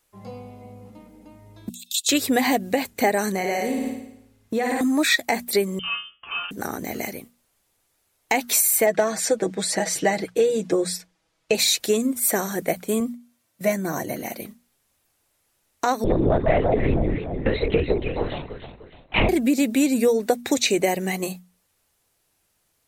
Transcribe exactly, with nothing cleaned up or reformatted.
Kiçik məhəbbət təranələrin, yaranmış ətrin nanələrin. Əks sədasıdır bu səslər ey dost, eşqin, saadətin və nalələrin. Ağlıqla bəlbin, özgə yox. Hər biri bir yolda puç edər məni.